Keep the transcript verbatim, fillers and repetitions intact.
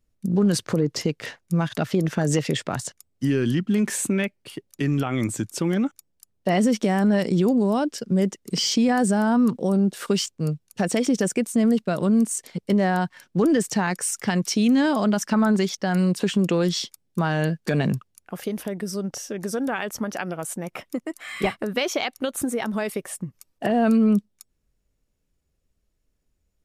Bundespolitik. Macht auf jeden Fall sehr viel Spaß. Ihr Lieblingssnack in langen Sitzungen? Da esse ich gerne Joghurt mit Chiasamen und Früchten. Tatsächlich, das gibt es nämlich bei uns in der Bundestagskantine und das kann man sich dann zwischendurch mal gönnen. Auf jeden Fall gesund, gesünder als manch anderer Snack. Ja. Welche App nutzen Sie am häufigsten? Ähm,